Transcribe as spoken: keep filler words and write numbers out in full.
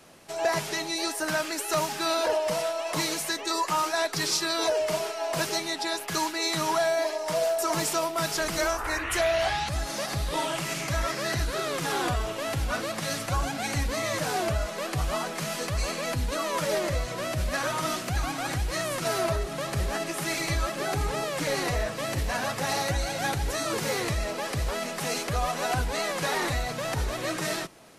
Back then you used to love me so good. You used to do all that you should, but then you just threw me away. It's only so much a girl can take. Boy, this love is enough. I'm just gon' give it up. My heart used to be in your way, but now I'm through with this love. And I can see you don't care, and I've had it up to here. I can take all of it back.